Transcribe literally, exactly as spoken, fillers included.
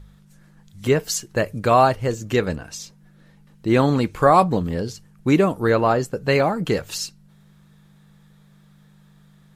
Gifts that God has given us. The only problem is we don't realize that they are gifts.